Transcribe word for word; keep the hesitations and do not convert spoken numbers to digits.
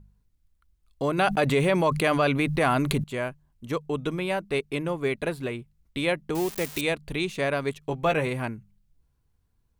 ਉਨ੍ਹਾਂ ਅਜਿਹੇ ਮੌਕਿਆਂ ਵੱਲ ਵੀ ਧਿਆਨ ਖਿੱਚਿਆ ਜੋ ਉੱਦਮੀਆਂ ਤੇ ਇਨੋਵੇਟਰਜ਼ ਲਈ ਟੀਅਰ ਟੂ ਤੇ ਟੀਅਰ ਥ੍ਰੀ ਸ਼ਹਿਰਾਂ ਵਿੱਚ ਉੱਭਰ ਰਹੇ ਹਨ।